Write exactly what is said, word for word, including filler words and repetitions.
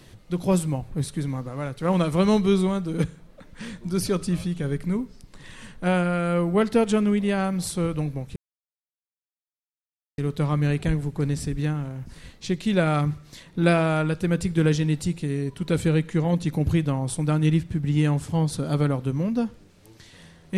de croisement, excuse-moi. Bah voilà, tu vois, on a vraiment besoin de, de scientifiques avec nous. Euh, Walter John Williams, donc bon, qui est l'auteur américain que vous connaissez bien, euh, chez qui la, la, la thématique de la génétique est tout à fait récurrente, y compris dans son dernier livre publié en France, À valeur de monde.